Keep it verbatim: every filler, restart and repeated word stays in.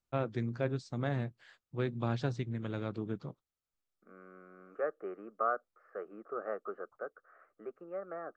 दिन का जो समय है वो एक भाषा सीखने में लगा दोगे तो। हम्म, यार तेरी बात सही तो है कुछ हद तक, लेकिन यार मैं